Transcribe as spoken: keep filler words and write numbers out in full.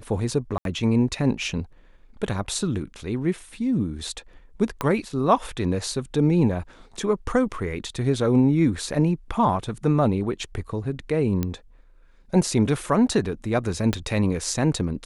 for his obliging intention, but absolutely refused, with great loftiness of demeanour, to appropriate to his own use any part of the money which Pickle had gained, and seemed affronted at the other's entertaining a sentiment